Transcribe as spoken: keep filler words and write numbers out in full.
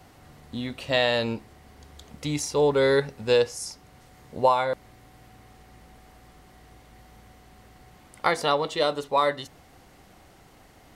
you can desolder this wire. Alright, so now once you have this wire